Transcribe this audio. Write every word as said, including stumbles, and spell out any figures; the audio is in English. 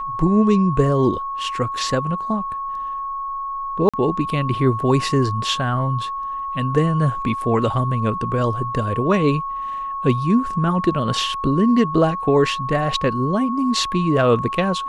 booming bell struck seven o'clock. Bobo began to hear voices and sounds, and then, before the humming of the bell had died away, a youth mounted on a splendid black horse dashed at lightning speed out of the castle.